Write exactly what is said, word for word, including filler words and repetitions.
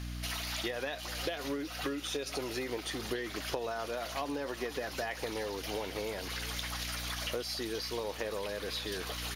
Yeah, that, that root, root system's even too big to pull out. I'll never get that back in there with one hand. Let's see this little head of lettuce here.